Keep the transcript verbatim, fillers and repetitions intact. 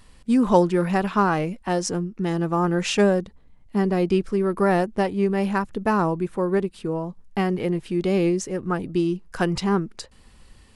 You hold your head high, as a man of honor should, and I deeply regret that you may have to bow before ridicule, and in a few days it might be contempt.